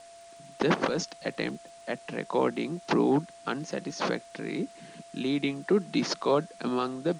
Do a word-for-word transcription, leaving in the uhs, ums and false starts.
The first attempt at recording proved unsatisfactory, leading to discord among the